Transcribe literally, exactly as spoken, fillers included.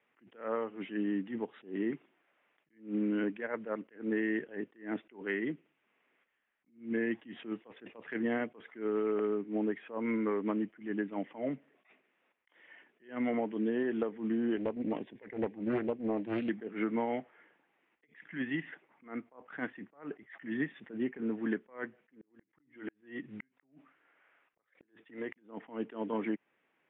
Plus tard, j'ai divorcé. Une garde alternée a été instaurée, mais qui se passait pas très bien parce que mon ex-femme manipulait les enfants. Et à un moment donné, elle a voulu, elle a, c'est pas qu'elle a voulu, elle a demandé l'hébergement exclusif, même pas principal, exclusif, c'est-à-dire qu'elle ne voulait pas, qu'elle ne voulait plus que je les ai du tout, parce qu'elle estimait que les enfants étaient en danger.